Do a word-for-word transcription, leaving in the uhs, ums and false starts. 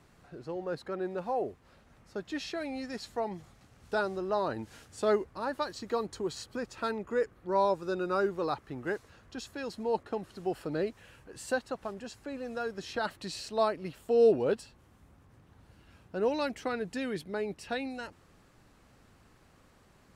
has almost gone in the hole. So just showing you this from down the line. So I've actually gone to a split hand grip rather than an overlapping grip. Just feels more comfortable for me. At setup, I'm just feeling though the shaft is slightly forward, and all I'm trying to do is maintain that